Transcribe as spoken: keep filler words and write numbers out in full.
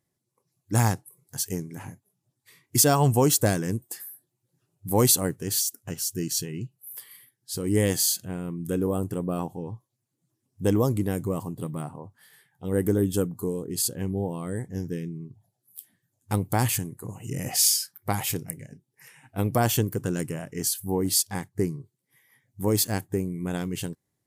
Lahat. As in, lahat. Isa akong voice talent. Voice artist, as they say. So yes, um, dalawang trabaho ko. Dalawang ginagawa kong trabaho. Ang regular job ko is M O R and then ang passion ko, yes, passion agad. Ang passion ko talaga is voice acting. Voice acting, marami siyang